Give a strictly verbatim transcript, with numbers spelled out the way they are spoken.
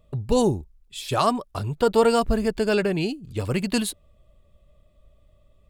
అబ్బో! శ్యామ్ అంత త్వరగా పరిగెత్తగలడని ఎవరికి తెలుసు?